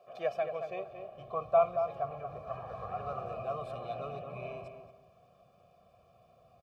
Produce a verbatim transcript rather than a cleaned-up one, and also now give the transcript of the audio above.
a San José y contarles el camino que estamos recorriendo. Álvaro Delgado señaló de que